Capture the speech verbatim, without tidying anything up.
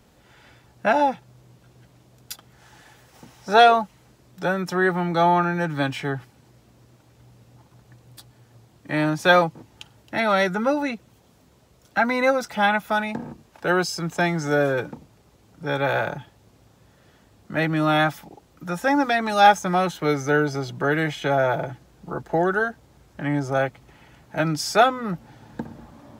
Ah. So, then three of them go on an adventure. And so, anyway, the movie, I mean, it was kind of funny. There was some things that, that, uh, made me laugh. The thing that made me laugh the most was there's this British, uh, reporter, and he was like, and some,